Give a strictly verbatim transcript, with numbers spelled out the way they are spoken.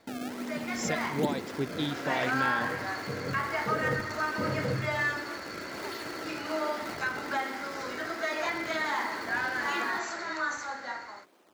Set white with e five now. Ada orang tua punya udah bingung, kamu bantu. Itu kebaikan enggak? Itu semua saudara.